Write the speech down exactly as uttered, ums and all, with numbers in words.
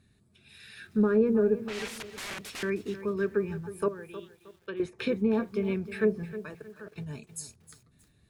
Maya notifies the planetary equilibrium authority, but is kidnapped and imprisoned by the Perkinites.